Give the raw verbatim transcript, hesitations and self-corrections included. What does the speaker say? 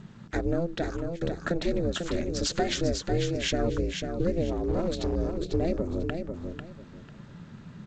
Have no doubt, no doubt. Continuous flames, especially, especially shall be, shall living almost in the neighborhood, neighborhood.